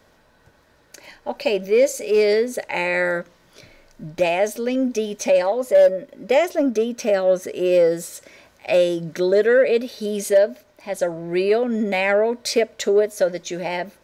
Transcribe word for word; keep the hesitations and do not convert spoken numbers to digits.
Okay, this is our Dazzling Details, and Dazzling Details is a glitter adhesive, has a real narrow tip to it so that you have